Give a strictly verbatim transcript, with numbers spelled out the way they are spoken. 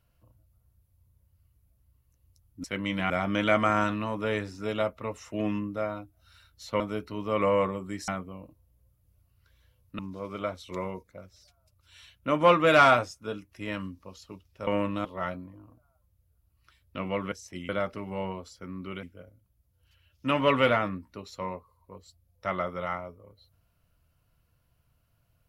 Semina, dame la mano desde la profunda zona de tu dolor disado, no de las rocas. No volverás del tiempo subterráneo. No volverá tu voz endurecida. No volverán tus ojos taladrados.